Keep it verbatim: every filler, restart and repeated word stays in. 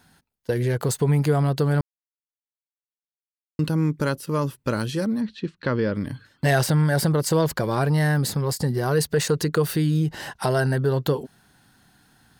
Takže jako vzpomínky mám na tom jenom. On tam pracoval v pražiarniach či v kaviarniach? Ne, já jsem, já jsem pracoval v kavárně, my jsme vlastně dělali specialty coffee, ale nebylo to